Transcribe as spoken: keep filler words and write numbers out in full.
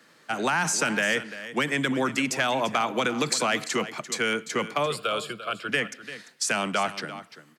Uh, last Sunday, went into more detail about what it looks like to, op- to, to oppose those who contradict sound doctrine.